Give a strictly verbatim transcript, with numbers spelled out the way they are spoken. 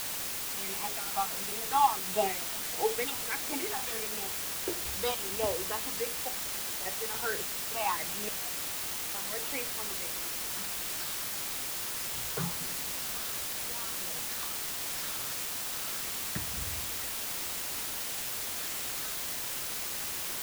And I thought about it being a dog, but opening, I can't do that anymore. Betty, no, that's a big thing. That's gonna hurt. It's bad. No. I'm retreat from the baby.